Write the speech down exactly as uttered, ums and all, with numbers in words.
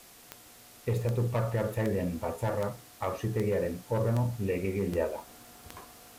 Estatu Parte-Hartzaileen Batzarra Auzitegiaren organo legegilea da.